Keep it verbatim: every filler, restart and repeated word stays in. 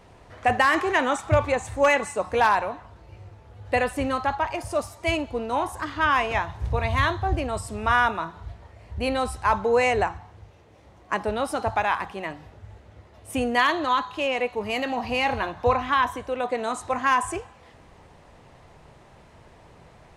Tá dando a nosso próprio esforço, claro, mas se não está para sustento que nós arraia, por exemplo, de nossa mama, de nossa abuela, então nós não está para aqui não. Se não não quer que a gente morrer não por hasi tudo o que nós por hasi,